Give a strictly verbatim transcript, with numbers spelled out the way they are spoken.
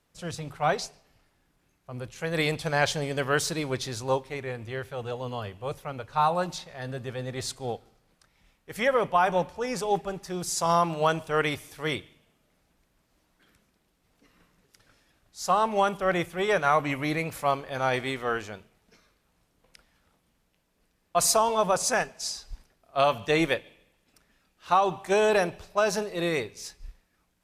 Sisters in Christ from the Trinity International University, which is located in Deerfield, Illinois, both from the college and the Divinity School. If you have a Bible, please open to Psalm one thirty-three. Psalm one thirty-three, and I'll be reading from N I V version. A song of ascents of David. How good and pleasant it is